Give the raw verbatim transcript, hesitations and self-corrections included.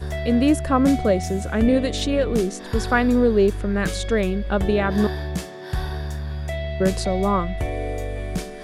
In these common places, I knew that she at least was finding relief from that strain of the abnormal so long.